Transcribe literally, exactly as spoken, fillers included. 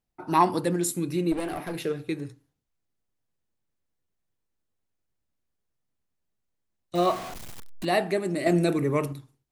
معاهم قدام اللي اسمه ديني بان او حاجه شبه كده. اه، لاعب جامد من ايام نابولي برضه.